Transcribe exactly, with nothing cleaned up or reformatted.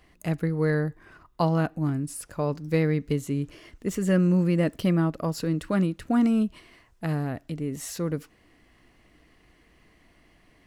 everywhere all at once, called Very Busy. This is a movie that came out also in twenty twenty. Uh, it is sort of